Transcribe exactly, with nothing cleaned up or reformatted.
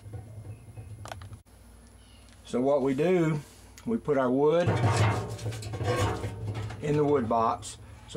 So what we do, we put our wood in the wood box.